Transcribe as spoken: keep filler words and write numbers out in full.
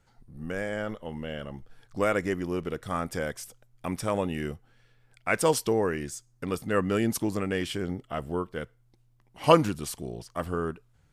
Man, oh man, I'm glad I gave you a little bit of context. I'm telling you, I tell stories, and listen, there are a million schools in the nation. I've worked at hundreds of schools. I've heard